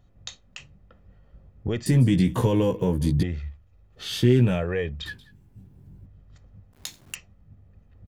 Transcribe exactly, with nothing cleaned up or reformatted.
Wetin be the color of the day? Shey na red.